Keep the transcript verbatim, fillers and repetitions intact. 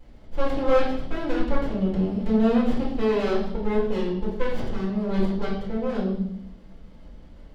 So she was free an opportunity and managed to carry out the whole thing the first time he went to lecture room.